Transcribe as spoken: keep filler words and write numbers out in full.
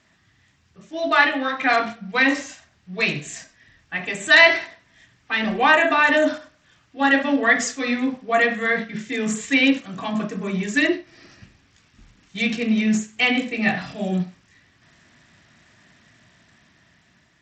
The full body workout with weights. Like I said, find a water bottle, whatever works for you, whatever you feel safe and comfortable using. You can use anything at home.